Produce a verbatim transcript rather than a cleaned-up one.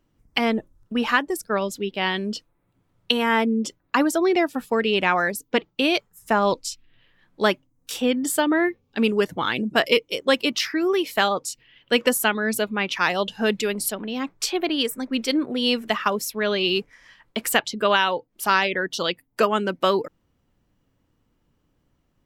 And we had this girls' weekend, and I was only there for forty-eight hours, but it felt like kid summer. I mean, with wine, but it, it like it truly felt like the summers of my childhood, doing so many activities. Like, we didn't leave the house really except to go outside or to like go on the boat.